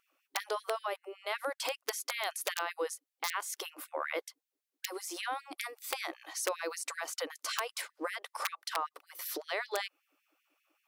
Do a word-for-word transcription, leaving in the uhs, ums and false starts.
and although I'd never take the stance that I was asking for it, I was young and thin, so I was dressed in a tight red crop top with flare legs.